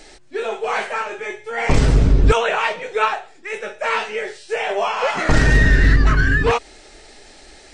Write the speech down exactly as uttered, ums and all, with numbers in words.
You're the worst out of the big three! The only hype you got is the thousand year shit! What?